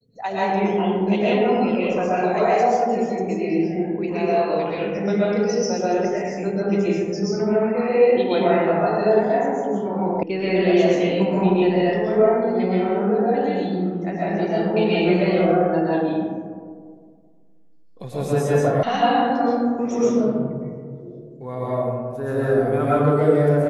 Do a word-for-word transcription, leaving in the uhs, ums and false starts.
Hay hay algo que pasa, hay veces que dices que tienes cuidado, pero el tema no tienes esa regla diciendo que si te sube una mujer, igual en la parte de atrás, como que debería ser como interactuar, te llevan a un lugar y al final como que te llevan a nadie. O sea, se separa. Ajá, justo. Wow. Sí, a mí me ha tocado